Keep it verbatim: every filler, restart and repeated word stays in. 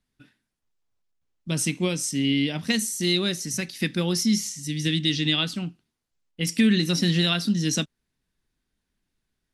Bah, c'est quoi? C'est après, c'est ouais, c'est ça qui fait peur aussi, c'est vis-à-vis des générations. Est-ce que les anciennes générations disaient ça?